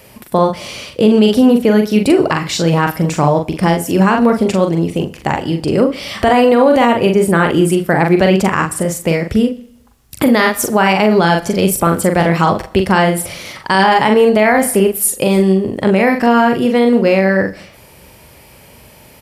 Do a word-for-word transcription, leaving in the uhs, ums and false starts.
in making you feel like you do actually have control, because you have more control than you think that you do. But I know that it is not easy for everybody to access therapy. And that's why I love today's sponsor, BetterHelp, because, uh, I mean, there are states in America even where